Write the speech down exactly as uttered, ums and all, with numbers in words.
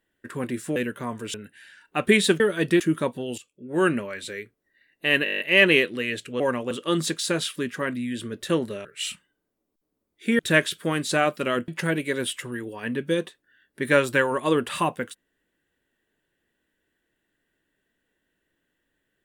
twenty-four later conversation. A piece of I did two couples were noisy, and Annie at least was unsuccessfully trying to use Matilda. Here, text points out that our did try to get us to rewind a bit, because there were other topics.